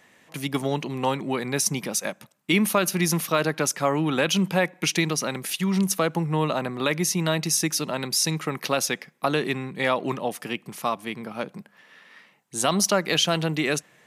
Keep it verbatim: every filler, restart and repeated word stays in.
wie gewohnt um neun Uhr in der Sneakers-App. Ebenfalls für diesen Freitag das Karoo Legend Pack, bestehend aus einem Fusion zwei Punkt null, einem Legacy sechsundneunzig und einem Synchron Classic, alle in eher unaufgeregten Farbwegen gehalten. Samstag erscheint dann die erste